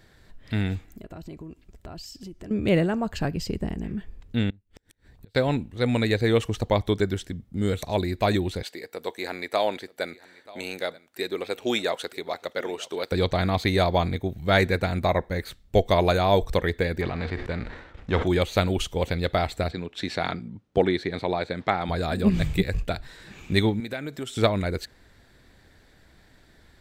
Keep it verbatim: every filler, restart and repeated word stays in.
Mm. Ja taas, niin kuin, taas sitten mielellään maksaakin siitä enemmän. Mm. Se on semmoinen, ja se joskus tapahtuu tietysti myös alitajuisesti, että tokihan niitä on sitten, mihinkä tietynlaiset huijauksetkin vaikka perustuu, että jotain asiaa vaan niin kuin väitetään tarpeeksi pokalla ja auktoriteetilla, niin sitten joku jossain uskoo sen ja päästää sinut sisään poliisien salaiseen päämajaan jonnekin, että niin kuin, mitä nyt just se on näitä.